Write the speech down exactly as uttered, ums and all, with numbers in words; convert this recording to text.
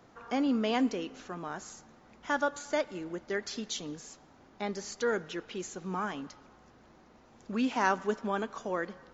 any mandate from us, have upset you with their teachings and disturbed your peace of mind. We have with one accord